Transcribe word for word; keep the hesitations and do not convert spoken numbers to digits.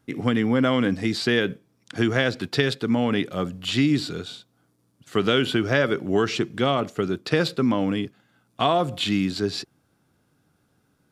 when he went on and he said, who has the testimony of Jesus, for those who have it, worship God for the testimony of Jesus.